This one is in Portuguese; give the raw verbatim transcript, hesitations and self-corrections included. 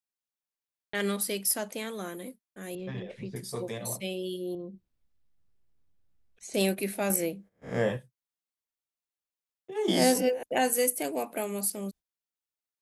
A não ser que só tenha lá, né? Aí a É, gente não sei fica que um só pouco tenha lá. sem, sem o que fazer. É, é É, às isso. vezes, às vezes tem alguma promoção.